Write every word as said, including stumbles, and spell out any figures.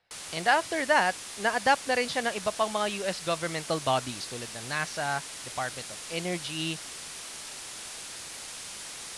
And after that, na-adapt na rin siya ng iba pang mga U S governmental bodies tulad ng NASA, Department of Energy,